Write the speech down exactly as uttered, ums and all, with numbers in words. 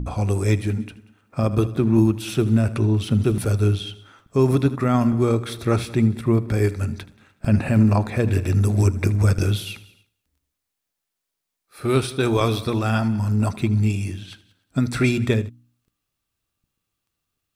The hollow agent are but the roots of nettles and of feathers, over the groundworks thrusting through a pavement, and hemlock-headed in the wood of weathers. First there was the lamb on knocking knees, and three dead